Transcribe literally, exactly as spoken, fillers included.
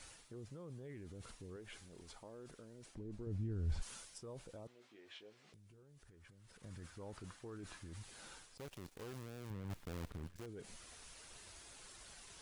There was no negative exploration that was hard, earnest labor of years, self-abnegation, enduring patience, and exalted fortitude, such as ordinary men fail to exhibit.